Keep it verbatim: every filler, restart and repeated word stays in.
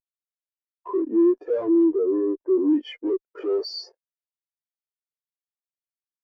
Could you tell me the way to Ridgewood Close?